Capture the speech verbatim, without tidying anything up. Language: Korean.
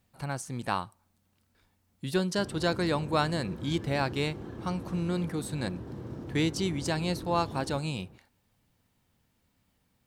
나타났습니다. 유전자 조작을 연구하는 이 대학의 황쿤룬 교수는 돼지 위장의 소화 과정이